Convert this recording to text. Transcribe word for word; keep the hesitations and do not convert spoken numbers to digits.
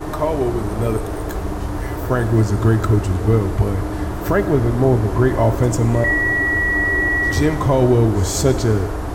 Caldwell was another thing. Frank was a great coach as well, but Frank was more of a great offensive mind. Jim Caldwell was such a